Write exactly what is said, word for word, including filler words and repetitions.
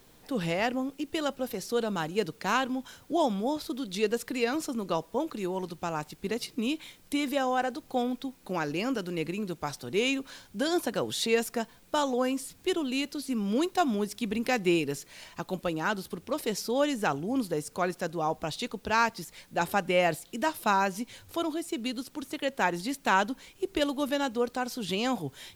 do Herman e pela professora Maria do Carmo, o almoço do Dia das Crianças no Galpão Crioulo do Palácio Piratini teve a hora do conto, com a lenda do Negrinho do Pastoreiro, dança gauchesca, balões, pirulitos e muita música e brincadeiras, acompanhados por professores e alunos da Escola Estadual Pacheco Prates, da FADERS e da FASE, foram recebidos por secretários de Estado e pelo governador Tarso Genro,